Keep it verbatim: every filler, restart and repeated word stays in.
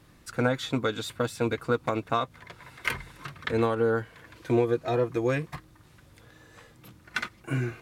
its connection by just pressing the clip on top in order to move it out of the way.